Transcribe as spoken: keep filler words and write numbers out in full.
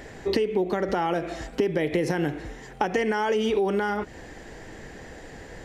ਉੱਥੇ ਭੁੱਖ ਹੜਤਾਲ 'ਤੇ ਬੈਠੇ ਸਨ ਅਤੇ ਨਾਲ ਹੀ ਉਹਨਾਂ